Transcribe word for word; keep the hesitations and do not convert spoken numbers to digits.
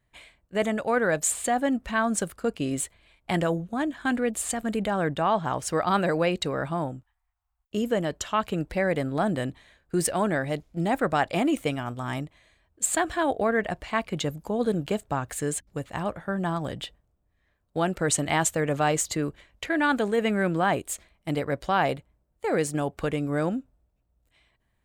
that an order of seven pounds of cookies and a one hundred seventy dollar dollhouse were on their way to her home. Even a talking parrot in London, whose owner had never bought anything online, somehow ordered a package of golden gift boxes without her knowledge. One person asked their device to turn on the living room lights, and it replied, "There is no pudding room."